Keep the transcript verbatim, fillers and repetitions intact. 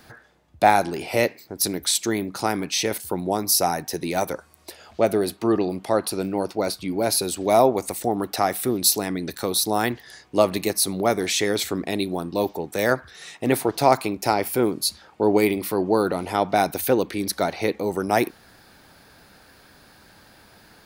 Badly hit, it's an extreme climate shift from one side to the other. Weather is brutal in parts of the northwest U S as well, with the former typhoon slamming the coastline. Love to get some weather shares from anyone local there. And if we're talking typhoons, we're waiting for word on how bad the Philippines got hit overnight.